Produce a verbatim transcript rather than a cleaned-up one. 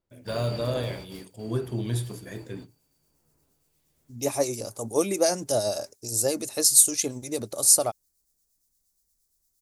ده ده يعني قوته وميزته في الحتة دي. دي حقيقة. طب قول لي بقى انت، ازاي بتحس السوشيال ميديا بتأثر